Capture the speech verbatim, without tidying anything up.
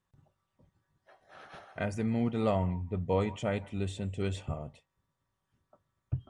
As they moved along, the boy tried to listen to his heart.